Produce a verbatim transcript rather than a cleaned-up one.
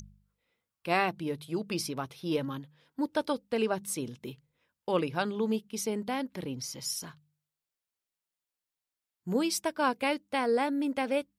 Kääpiöt jupisivat hieman, mutta tottelivat silti. Olihan Lumikki sentään prinsessa. Muistakaa käyttää lämmintä vettä,